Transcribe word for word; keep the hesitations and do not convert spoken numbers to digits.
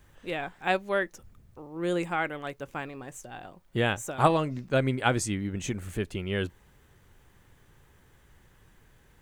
Yeah, I've worked really hard on like defining my style. Yeah. So. How long? I mean, obviously you've been shooting for fifteen years.